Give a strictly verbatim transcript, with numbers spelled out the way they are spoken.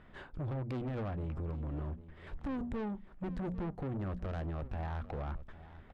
rũhonge-inĩ rwarĩ igũrũ mũno. Tũtũ nĩtuo tũkũnyotora nyota yakwa.